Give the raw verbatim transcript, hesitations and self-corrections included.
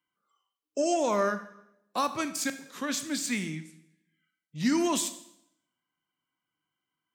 Or up until Christmas Eve, you will